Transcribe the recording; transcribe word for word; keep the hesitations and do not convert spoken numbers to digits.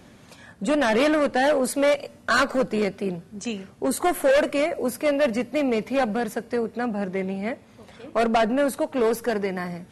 जो नारियल होता है उसमें आंख होती है तीन जी, उसको फोड़ के उसके अंदर जितनी मेथी आप भर सकते हो उतना भर देनी है और बाद में उसको क्लोज कर देना है।